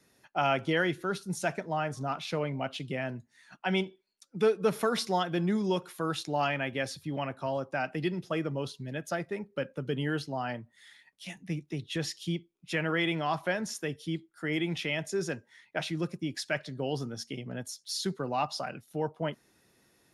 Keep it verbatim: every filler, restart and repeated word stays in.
Uh, Gary, first and second lines not showing much again. I mean, the the first line, the new look first line, I guess, if you want to call it that, they didn't play the most minutes, I think, but the Beniers line, can't they they just keep generating offense. They keep creating chances. And gosh, you look at the expected goals in this game and it's super lopsided, four point